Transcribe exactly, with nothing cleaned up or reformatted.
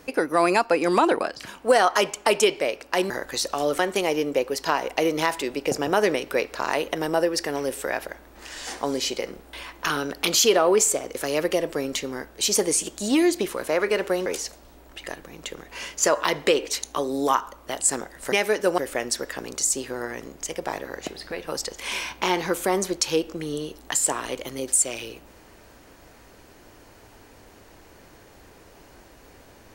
baker growing up, but your mother was. Well, I, I did bake. I knew her because all of one thing I didn't bake was pie. I didn't have to because my mother made great pie, and my mother was going to live forever. Only she didn't. Um, and she had always said, if I ever get a brain tumor, she said this years before, if I ever get a brain tumor, she got a brain tumor. So I baked a lot that summer. For never the one her friends were coming to see her and say goodbye to her. She was a great hostess. And her friends would take me aside and they'd say,